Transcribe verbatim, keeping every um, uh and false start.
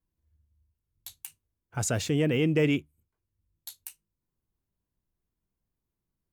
Hasashen yanayin dare.